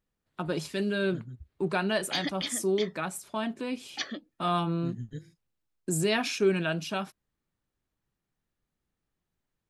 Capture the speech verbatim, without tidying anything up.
Aber ich finde, Mhm. Uganda ist einfach so gastfreundlich. Ähm, Mhm. Sehr schöne Landschaft.